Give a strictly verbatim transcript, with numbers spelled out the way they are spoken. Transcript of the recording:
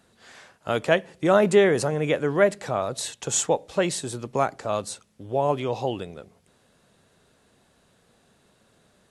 Okay, the idea is I'm going to get the red cards to swap places with the black cards while you're holding them.